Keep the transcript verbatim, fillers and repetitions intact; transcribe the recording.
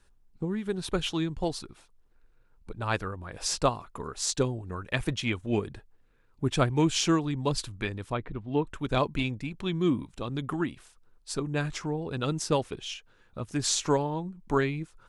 nor even especially impulsive. But neither am I a stock or a stone or an effigy of wood, which I most surely must have been if I could have looked without being deeply moved on the grief, so natural and unselfish, of this strong, brave,